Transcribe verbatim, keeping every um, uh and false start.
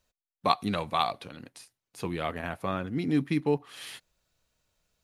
you know, vibe tournaments, so we all can have fun and meet new people.